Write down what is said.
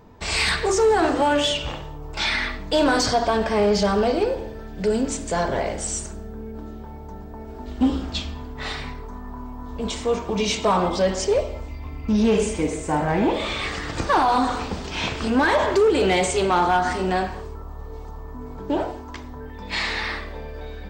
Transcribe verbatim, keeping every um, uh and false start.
Ուզում եմ, որ իմ աշխատանքային ժամերին դու ինձ ծառայես։ Ինչ? Ինչ որ ուրիշ բան ուզեցի։ Ես քեզ ծառայեմ։ Հա, հիմա էլ դու լինես իմ աղախինը։